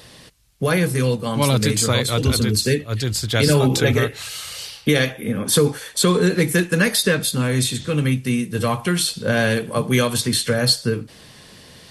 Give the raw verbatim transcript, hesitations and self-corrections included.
Why have they all gone well, to I the major say, hospitals I, I in the state? I did suggest you know, that to like her. A, yeah, you know, so so like the, the next steps now is she's going to meet the, the doctors. Uh, we obviously stressed the